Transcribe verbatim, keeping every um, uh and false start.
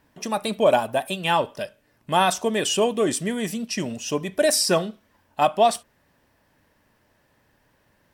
de uma temporada em alta, mas começou dois mil e vinte e um sob pressão após